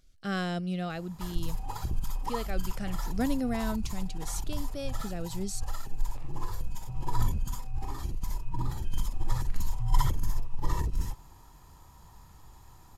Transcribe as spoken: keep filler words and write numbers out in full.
Um, you know, I would be, I feel like I would be kind of running around trying to escape it because I was res-